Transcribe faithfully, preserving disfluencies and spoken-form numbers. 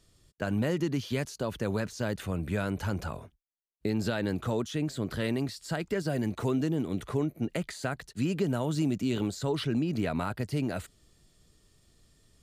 Dann melde dich jetzt auf der Website von Björn Tantau. In seinen Coachings und Trainings zeigt er seinen Kundinnen und Kunden exakt, wie genau sie mit ihrem Social-Media-Marketing